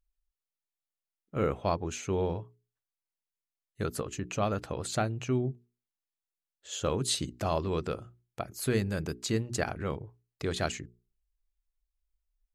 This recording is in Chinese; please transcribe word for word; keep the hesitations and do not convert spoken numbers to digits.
二话不说，又走去抓了头山猪，手起刀落的把最嫩的肩胛肉丢下去。